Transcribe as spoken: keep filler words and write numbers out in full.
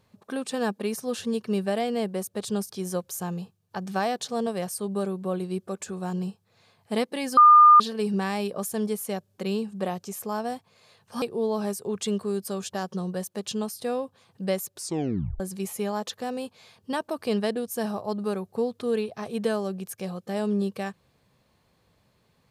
obklúčená príslušníkmi verejnej bezpečnosti so psami a dvaja členovia súboru boli vypočúvaní. Reprízu žili v máji osemdesiattri v Bratislave v úlohe s účinkujúcou štátnou bezpečnosťou, bez psov, s vysielačkami, na pokyn vedúceho odboru kultúry a ideologického tajomníka